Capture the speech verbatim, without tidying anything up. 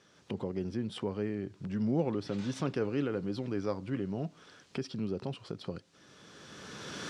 Donc organiser une soirée d'humour le samedi cinq avril à la Maison des Arts du Léman. Qu'est-ce qui nous attend sur cette soirée ?